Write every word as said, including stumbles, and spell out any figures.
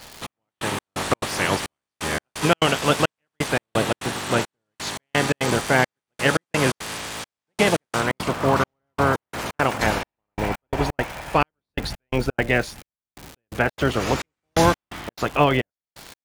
sales. Yeah. No, no, like, like everything, like like like expanding their factory. Everything is. They gave like an earnings report or whatever. I don't have it. It was like five or six things that I guess investors are looking for. It's like, oh yeah,